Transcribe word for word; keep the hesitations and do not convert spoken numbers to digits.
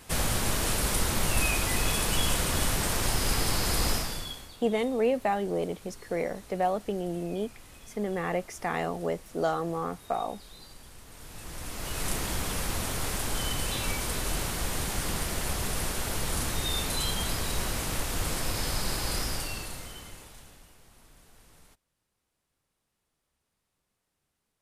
He then re-evaluated his career, developing a unique cinematic style with L'Amour Fou.